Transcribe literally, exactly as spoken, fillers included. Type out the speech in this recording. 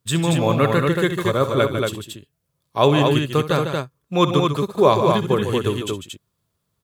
G ମୋ ମନଟା ଟିକେ ଖରାପ ଲାଗୁଚି, ଆଉ ଏ ଗୀତଟା ମୋ ଦୁଃଖକୁ ଆହୁରି ବଢ଼େଇ ଦଉଚି।